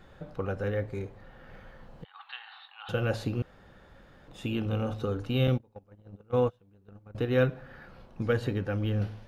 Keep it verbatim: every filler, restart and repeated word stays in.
por la tarea que ustedes nos han asignado, siguiéndonos todo el tiempo, acompañándonos, enviándonos material. Me parece que también